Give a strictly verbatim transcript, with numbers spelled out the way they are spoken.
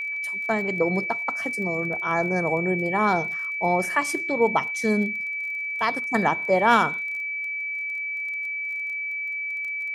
적당하게 너무 딱딱하지 않은 얼음이랑 어, 사십 도로 맞춘 따뜻한 라떼랑